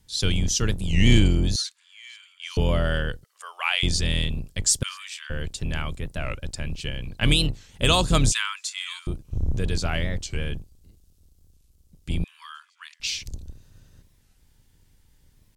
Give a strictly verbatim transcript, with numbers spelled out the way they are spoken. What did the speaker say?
So you sort of use your Verizon exposure to now get that attention. I mean, it all comes down to the desire to be more rich.